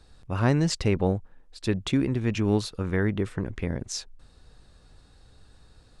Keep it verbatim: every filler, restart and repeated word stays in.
Behind this table stood two individuals of very different appearance.